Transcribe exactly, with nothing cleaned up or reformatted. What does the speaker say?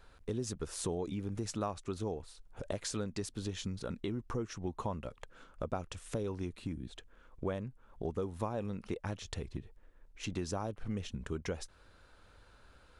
Elizabeth saw even this last resource, her excellent dispositions and irreproachable conduct, about to fail the accused, when, although violently agitated, she desired permission to address